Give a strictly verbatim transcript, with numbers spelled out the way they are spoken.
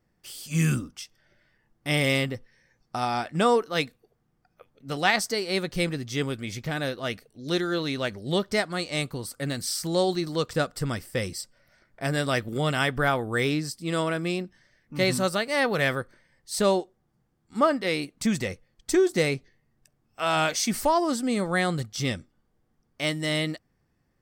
huge. And uh, no, like, the last day Ava came to the gym with me, she kind of, like, literally, like, looked at my ankles and then slowly looked up to my face. And then, like, one eyebrow raised, you know what I mean? Okay, mm-hmm. So I was like, eh, whatever. So, Monday, Tuesday, Tuesday, uh, she follows me around the gym. And then